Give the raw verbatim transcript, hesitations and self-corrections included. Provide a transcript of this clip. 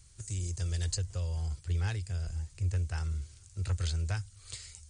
i també en el sector primari que, que intentam representar.